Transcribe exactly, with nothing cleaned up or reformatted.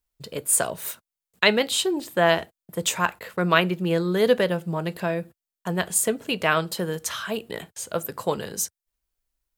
itself. I mentioned that the track reminded me a little bit of Monaco, and that's simply down to the tightness of the corners.